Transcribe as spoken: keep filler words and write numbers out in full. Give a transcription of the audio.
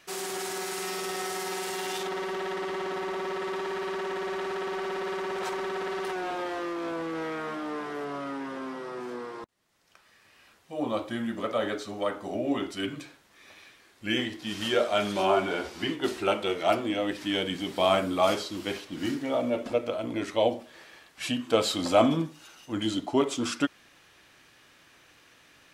So, nachdem die Bretter jetzt soweit geholt sind, lege ich die hier an meine Winkelplatte ran. Hier habe ich die ja diese beiden Leisten rechten Winkel an der Platte angeschraubt, schiebe das zusammen und diese kurzen Stücke